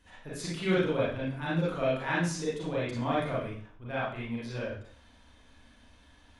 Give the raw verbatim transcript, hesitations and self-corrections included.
had secured the weapon and the cloak and slipped away to my cubby without being observed.